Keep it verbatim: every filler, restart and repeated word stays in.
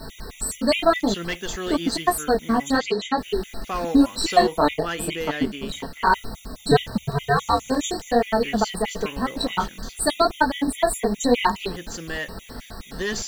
So to make this really easy for you know, just follow along. So my eBay I D is struggle auctions. Hit submit. This